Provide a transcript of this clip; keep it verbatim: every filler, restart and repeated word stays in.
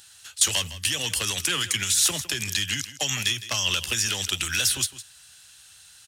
sera bien représenté avec une centaine d'élus emmenés par la présidente de l'association.